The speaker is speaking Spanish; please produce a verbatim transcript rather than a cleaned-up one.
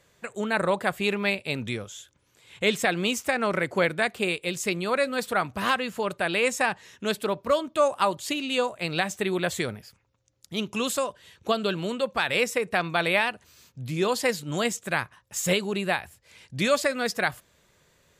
una roca firme en Dios. El salmista nos recuerda que el Señor es nuestro amparo y fortaleza, nuestro pronto auxilio en las tribulaciones. Incluso cuando el mundo parece tambalear, Dios es nuestra seguridad. Dios es nuestra